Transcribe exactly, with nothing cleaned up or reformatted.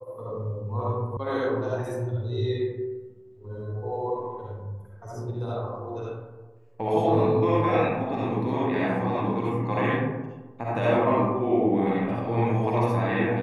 مرض قرية كلها حزن عليه، وهو كان حزين جدا على أخوه ده. هو فقد الدكتور فعلا، فقد الدكتور يعني فقد الدكتور في القرية. حتى قالوا لأخوه أخوه إن هو خلاص حاليا